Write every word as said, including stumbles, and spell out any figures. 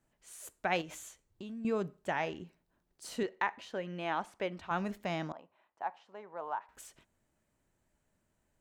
space in your day to actually now spend time with family, to actually relax.